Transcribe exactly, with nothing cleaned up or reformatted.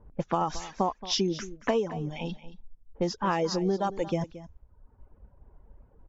If I thought you'd fail me, his eyes lit up again.